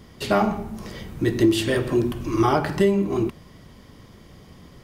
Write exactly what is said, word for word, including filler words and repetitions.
Klar, mit dem Schwerpunkt Marketing und